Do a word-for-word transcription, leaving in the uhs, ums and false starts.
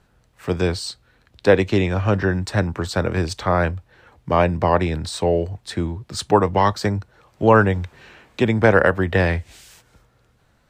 For this, dedicating one hundred ten percent of his time, mind, body, and soul to the sport of boxing, learning, getting better every day.